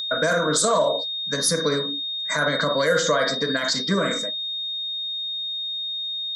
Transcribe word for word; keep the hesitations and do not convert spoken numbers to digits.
a better result than simply having a couple airstrikes that didn't actually do anything.